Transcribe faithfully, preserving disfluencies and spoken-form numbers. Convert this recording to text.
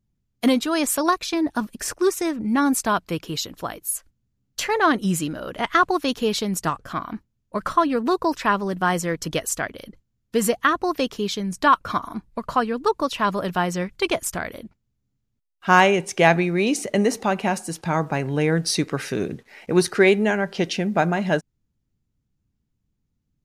and enjoy a selection of exclusive nonstop vacation flights. Turn on Easy Mode at apple vacations dot com or call your local travel advisor to get started. Visit apple vacations dot com or call your local travel advisor to get started. Hi, it's Gabby Reese, and this podcast is powered by Laird Superfood. It was created in our kitchen by my husband.